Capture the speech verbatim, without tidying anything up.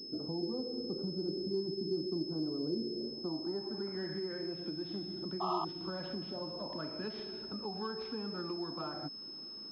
Cobra because it appears to give some kind of relief. So basically you're here in this position and people will just press themselves up like this and overextend their lower back.